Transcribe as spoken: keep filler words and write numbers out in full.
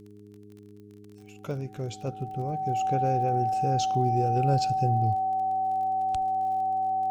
Euskadiko Estatutuak euskara erabiltzea eskubidea dela esaten du.